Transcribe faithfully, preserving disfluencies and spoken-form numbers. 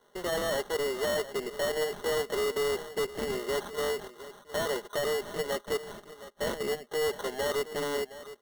Commodity